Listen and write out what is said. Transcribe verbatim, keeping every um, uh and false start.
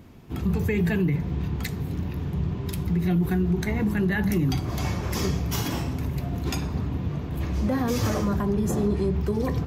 Untuk vegan deh. Tipikal bukan bukanya bukan daging ini. Dan kalau makan di sini itu